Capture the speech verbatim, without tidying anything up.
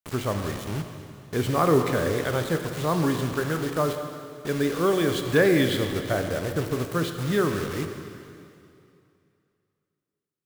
for some reason, is not okay. And I say for some reason, Premier, because in the earliest days of the pandemic, and for the first year really,